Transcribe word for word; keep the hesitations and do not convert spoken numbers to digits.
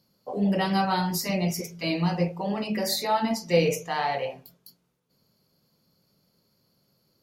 un gran avance en el sistema de comunicaciones de esta área.